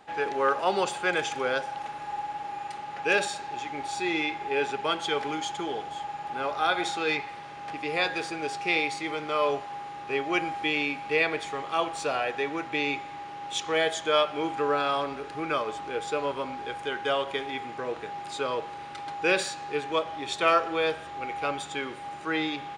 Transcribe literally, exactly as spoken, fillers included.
that we're almost finished with. This, as you can see, is a bunch of loose tools. Now obviously, if you had this in this case, even though they wouldn't be damaged from outside, they would be scratched up, moved around, who knows, if some of them, if they're delicate, even broken. So this is what you start with when it comes to free